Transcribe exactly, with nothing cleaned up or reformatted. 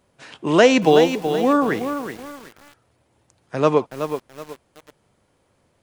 labeled worry. I love what, I love what, I love what